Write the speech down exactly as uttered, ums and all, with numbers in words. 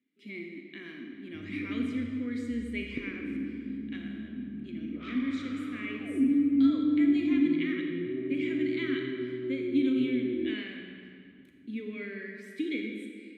can, um, you know, house your courses. They have, um, you know, your membership sites. Oh, and they have an app. They have an app that, you know, your uh, your students